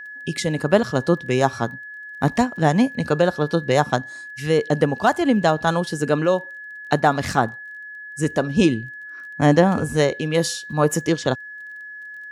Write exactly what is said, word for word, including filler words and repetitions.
היא כשנקבל החלטות ביחד. אתה ואני נקבל החלטות ביחד. והדמוקרטיה לימדה אותנו שזה גם לא אדם אחד. זה תמהיל. זה אם יש מועצת עיר של